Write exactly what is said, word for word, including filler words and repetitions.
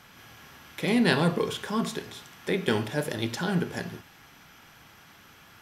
K and M are both constants. They don't have any time dependence.